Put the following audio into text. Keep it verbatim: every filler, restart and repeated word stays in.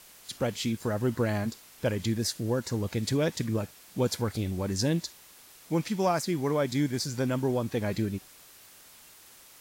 spreadsheet for every brand that I do this for to look into it, to be like, what's working and what isn't. When people ask me, what do I do? This is the number one thing I do.